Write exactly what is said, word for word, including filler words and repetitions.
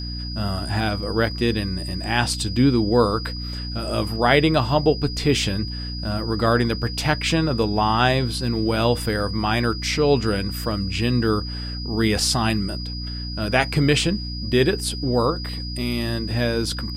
uh, have erected and, and asked to do the work uh, of writing a humble petition uh, regarding the protection of the lives and welfare of minor children from gender reassignment. Uh, that commission did its work and has completed